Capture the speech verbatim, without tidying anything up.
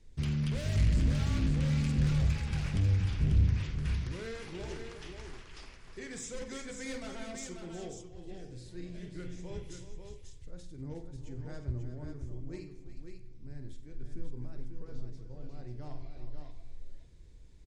It is so good to be in the house of the Lord. To see you good folks. Trust and hope that you're having a wonderful week. Man, it's good to feel the mighty presence of Almighty God.